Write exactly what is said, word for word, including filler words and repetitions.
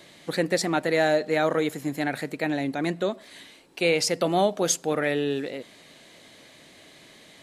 urgentes en materia de ahorro y eficiencia energética en el Ayuntamiento, que se tomó pues por el